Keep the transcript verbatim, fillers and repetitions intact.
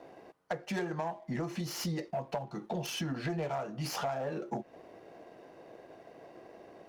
Actuellement, il officie en tant que consul général d'Israël au